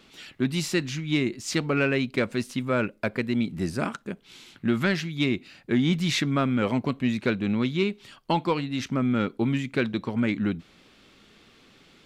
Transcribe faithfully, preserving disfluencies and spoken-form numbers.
Le dix-sept juillet, Sirbalalaïka, Festival Académie des Arcs. Le vingt juillet, Yiddish Mam, rencontre musicale de Noyer. Encore Yiddish Mam au musical de Cormeilles le